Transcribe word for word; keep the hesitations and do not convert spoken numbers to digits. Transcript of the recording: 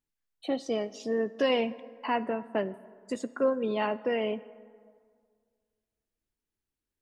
确实也是对他的粉，就是歌迷啊，对